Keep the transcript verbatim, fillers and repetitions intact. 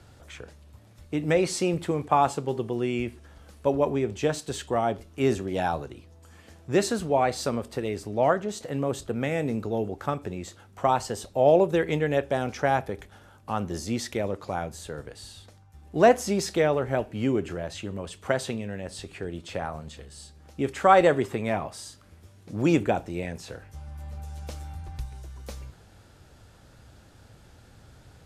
It may seem too impossible to believe, but what we have just described is reality. This is why some of today's largest and most demanding global companies process all of their internet-bound traffic on the Zscaler Cloud service. Let Zscaler help you address your most pressing internet security challenges. You've tried everything else. We've got the answer.